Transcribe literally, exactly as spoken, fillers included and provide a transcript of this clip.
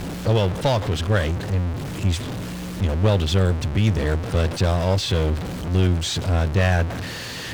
well, Falk was great, and he's, you know, well deserved to be there. But uh, also Lou's uh, dad